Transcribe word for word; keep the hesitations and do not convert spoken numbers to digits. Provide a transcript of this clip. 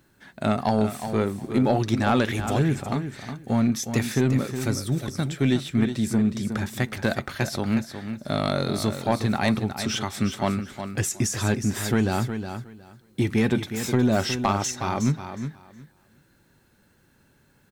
äh, auf, auf äh, im Original Revolver. Und, und der Film der Film versucht, versucht natürlich mit diesem die perfekte Erpressung äh, sofort den Eindruck zu schaffen von, es ist halt ein Thriller. Ihr werdet Thriller-Spaß haben.